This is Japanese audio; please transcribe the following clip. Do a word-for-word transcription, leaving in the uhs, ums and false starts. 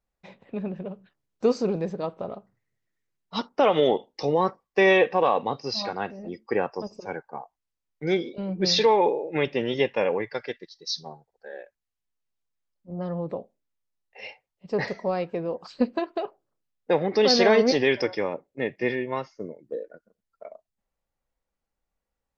なんだろう。どうするんですか、あったら。あったらもう止まって、ただ待つしかないですね。待って。ゆっくり後ず待つ。さるか。に、うんう後ろを向いて逃げたら追いかけてきてしまうので、ん。なるほど。ちょっと怖いけど。でも本当にまあでもみ、市街地に出るときはね、出れますので、なかなか。